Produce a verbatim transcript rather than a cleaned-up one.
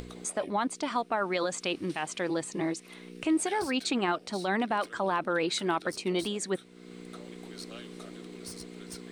that wants to help our real estate investor listeners consider reaching out to learn about collaboration opportunities with